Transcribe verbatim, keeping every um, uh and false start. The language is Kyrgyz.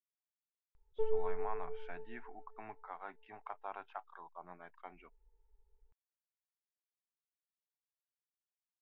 Сулайманов Шадиев УКМКга ким катары чакырылганын айткан жок.